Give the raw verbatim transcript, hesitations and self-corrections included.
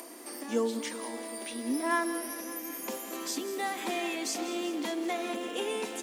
忧愁平安。新的黑夜，新的每一天。